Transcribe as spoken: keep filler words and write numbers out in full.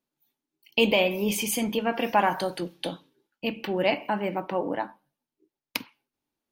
Ed egli si sentiva preparato a tutto, eppure aveva paura.